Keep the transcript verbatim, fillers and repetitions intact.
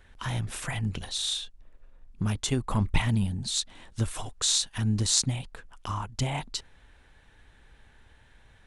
I am friendless. My two companions, the fox and the snake, are dead.